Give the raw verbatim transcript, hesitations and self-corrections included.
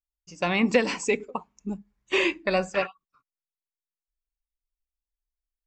Decisamente la seconda, che la speranza.